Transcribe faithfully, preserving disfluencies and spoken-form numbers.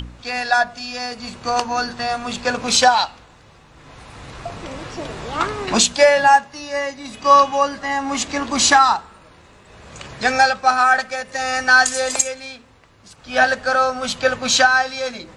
कहलाती है, जिसको बोलते हैं मुश्किल कुशा। मुश्किल आती है जिसको बोलते हैं मुश्किल कुशा। जंगल पहाड़ कहते हैं नाज़ अली अली, इसकी हल करो मुश्किल कुशा अली अली।